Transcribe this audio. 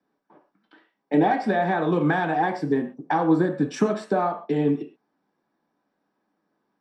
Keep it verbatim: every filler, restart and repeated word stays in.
And actually, I had a little minor accident. I was at the truck stop in